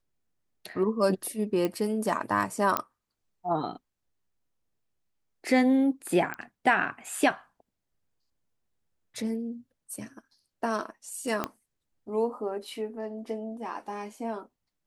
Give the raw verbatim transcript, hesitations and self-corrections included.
如何区别真假大象？呃，真假大象。真假大象，如何区分真假大象？